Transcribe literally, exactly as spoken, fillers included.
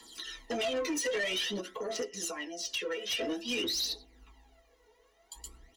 The main consideration of quartet design is duration of use.